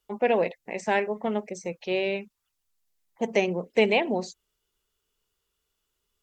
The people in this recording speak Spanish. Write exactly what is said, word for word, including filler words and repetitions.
pero bueno, es algo con lo que sé que, que tengo, tenemos.